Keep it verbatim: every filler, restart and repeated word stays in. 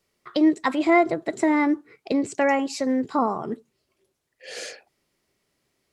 In, have you heard of the term inspiration porn?